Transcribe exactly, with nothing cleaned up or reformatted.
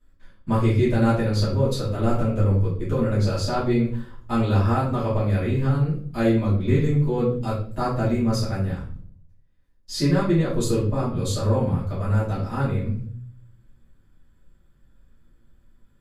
Makikita natin ang sagot sa talatang dalawampu't pito na nagsasabing ang lahat na kapangyarihan ay maglilingkod at tatalima sa Kanya. Sinabi ni Apostol Pablo sa Roma, Kabanatang anim,